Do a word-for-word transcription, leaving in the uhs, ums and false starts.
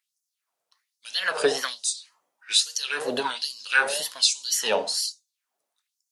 Madame la présidente, je souhaiterais vous demander une brève suspension de séance.